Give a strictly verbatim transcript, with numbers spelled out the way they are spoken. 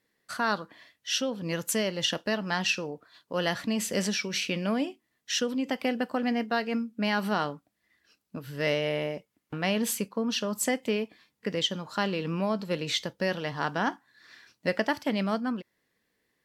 מחר שוב נרצה לשפר משהו או להכניס איזשהו שינוי, שוב ניתקל בכל מיני באגים מעבר. ומייל סיכום שהוצאתי כדי שנוכל ללמוד ולהשתפר להבא, וכתבתי אני מאוד ממליץ